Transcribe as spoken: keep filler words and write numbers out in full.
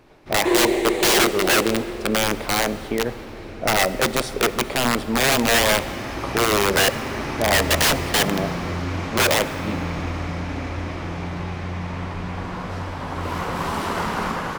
uh, is relating to mankind here. Uh, it just it becomes more and more clear that uh, the Old Covenant, what like